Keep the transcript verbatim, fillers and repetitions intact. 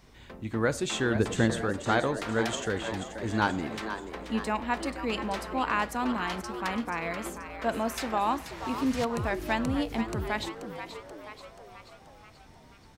You can rest assured that transferring titles and registration is not needed. You don't have to create multiple ads online to find buyers, but most of all, you can deal with our friendly and professional